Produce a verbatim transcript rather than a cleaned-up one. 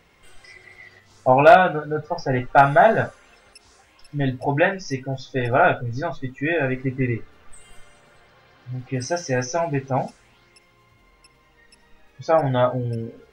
Alors là, notre force elle est pas mal, mais le problème c'est qu'on se fait, voilà, comme je disais, on se fait tuer avec les P V. Donc ça c'est assez embêtant. Comme ça on a, on,